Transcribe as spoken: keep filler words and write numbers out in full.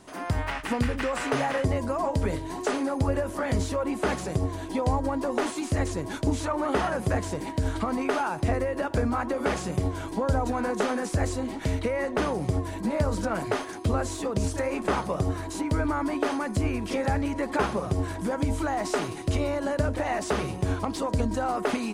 From the door, she had a nigga open. Seen her with her friend, shorty flexing. Yo, I wonder who she sexing, who showing her affection. Honey Rod, headed up in my direction. Word, I wanna join a session. Hairdo, nails done. Plus, shorty stay proper. She remind me of my Jeep, kid, I need the copper. Very flashy, can't let her pass me. I'm talking Dove P.